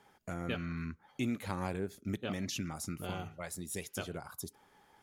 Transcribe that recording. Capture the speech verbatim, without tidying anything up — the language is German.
ähm, ja. in Cardiff mit ja. Menschenmassen von, ja. weiß nicht, sechzig ja. oder achtzig.